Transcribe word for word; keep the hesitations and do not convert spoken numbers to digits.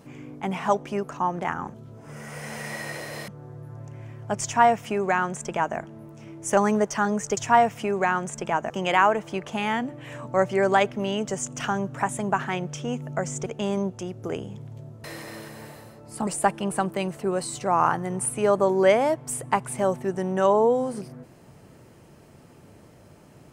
and help you calm down. Let's try a few rounds together. Sealing the tongues to try a few rounds together. Sticking it out if you can, or if you're like me, just tongue pressing behind teeth or stick in deeply. So you're sucking something through a straw, and then seal the lips, exhale through the nose.